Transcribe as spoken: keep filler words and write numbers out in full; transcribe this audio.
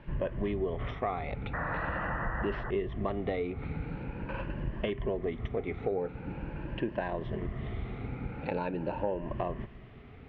but we will try it. This is Monday, April the twenty-fourth, two thousand, and I'm in the home of